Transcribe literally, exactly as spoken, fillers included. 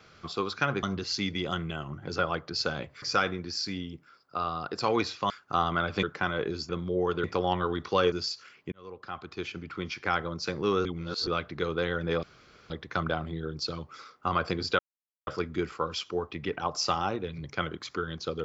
So it was kind of fun to see the unknown, as I like to say. Exciting to see. Uh, it's always fun. Um, and I think it kind of is the more, the longer we play this, you know, little competition between Chicago and Saint Louis. We like to go there and they like to come down here. And so um, I think it's definitely good for our sport to get outside and kind of experience other